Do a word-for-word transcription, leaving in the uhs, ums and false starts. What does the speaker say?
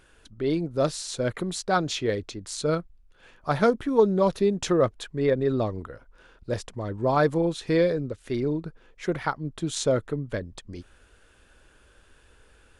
Being thus circumstantiated, sir, I hope you will not interrupt me any longer, lest my rivals here in the field should happen to circumvent me.